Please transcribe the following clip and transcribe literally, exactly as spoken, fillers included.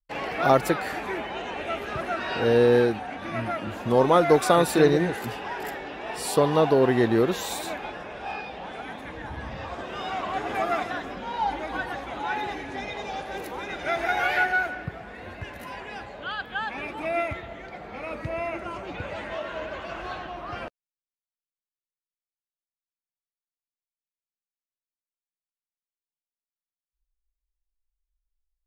Artık e, normal doksan sürenin sonuna doğru geliyoruz.